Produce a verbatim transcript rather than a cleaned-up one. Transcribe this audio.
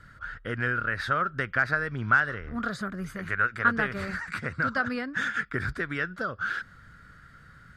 en el resort de casa de mi madre. Un resort, dice. Que no, que no Anda, te, que, que no, tú también. Que no te miento.